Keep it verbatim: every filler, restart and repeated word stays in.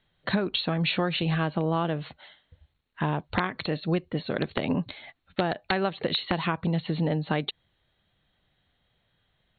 coach, so I'm sure she has a lot of uh, practice with this sort of thing. But I loved that she said happiness is an inside job.